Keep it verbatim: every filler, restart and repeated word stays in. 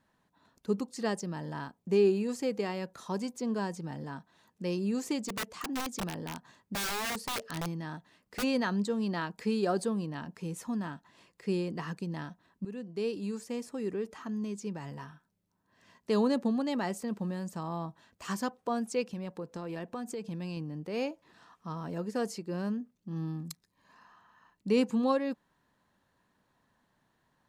도둑질하지 말라. 내 이웃에 대하여 거짓 증거하지 말라. 내 이웃의 집을 탐내지 말라. 내 이웃의 아내나 그의 남종이나 그의 여종이나 그의 소나 그의 낙이나 무릇 내 이웃의 소유를 탐내지 말라. 네, 오늘 본문의 말씀을 보면서 다섯 번째 계명부터 열 번째 계명에 있는데 어, 여기서 지금 음, 내 부모를